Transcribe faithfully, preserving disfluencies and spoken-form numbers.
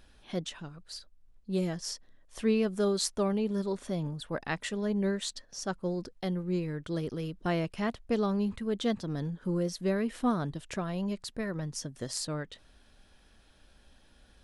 Hedgehogs. Yes, three of those thorny little things were actually nursed, suckled, and reared lately by a cat belonging to a gentleman who is very fond of trying experiments of this sort.